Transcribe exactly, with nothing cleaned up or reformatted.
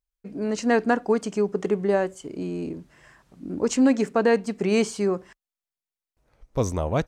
начинают наркотики употреблять, и очень многие впадают в депрессию. Познавать